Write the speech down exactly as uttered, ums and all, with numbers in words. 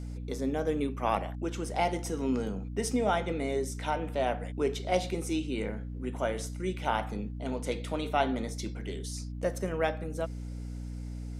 is another new product, which was added to the loom. This new item is cotton fabric, which, as you can see here, requires three cotton and will take twenty-five minutes to produce. That's going to wrap things up.